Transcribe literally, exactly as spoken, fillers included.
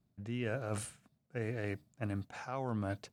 idea of a, a an empowerment